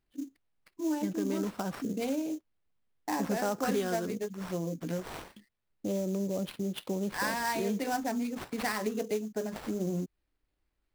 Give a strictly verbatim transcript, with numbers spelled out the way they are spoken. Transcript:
Não é Eu também não faço isso. Ver as coisas da vida dos outros. É, eu não gosto muito de conversar. Ah, assim. Eu tenho umas amigas que já ligam perguntando assim,